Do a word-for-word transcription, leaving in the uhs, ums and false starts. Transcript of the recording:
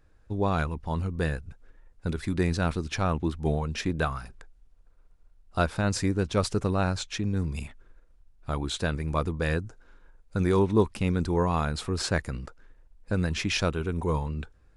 a while upon her bed, and a few days after the child was born she died. I fancy that just at the last she knew me. I was standing by the bed, and the old look came into her eyes for a second, and then she shuddered and groaned,